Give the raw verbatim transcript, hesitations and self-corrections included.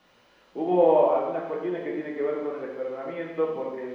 Hubo algunas cuestiones que tienen que ver con el escalonamiento, porque